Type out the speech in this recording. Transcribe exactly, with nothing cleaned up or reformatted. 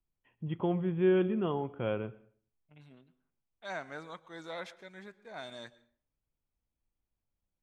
De conviver ali não, cara. Uhum. É, a mesma coisa eu acho que é no G T A, né?